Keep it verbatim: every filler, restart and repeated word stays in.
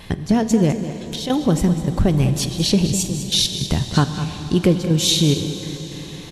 你知道这个生活上面的困难其实是很现实的哈，一个就是